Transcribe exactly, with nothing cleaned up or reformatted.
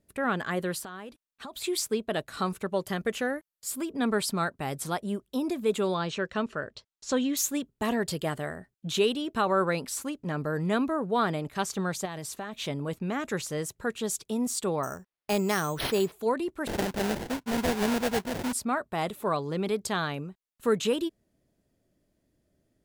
on either side helps you sleep at a comfortable temperature, Sleep Number smart beds let you individualize your comfort, so you sleep better together. J D Power ranks Sleep Number number one in customer satisfaction with mattresses purchased in-store. And now, save forty percent on the Sleep Number limited edition smart bed for a limited time. For J D